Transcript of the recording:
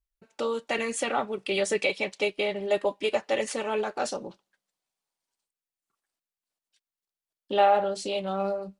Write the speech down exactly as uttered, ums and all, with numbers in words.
todo estar encerrado, porque yo sé que hay gente que le complica estar encerrado en la casa, pues. Claro, sí, no.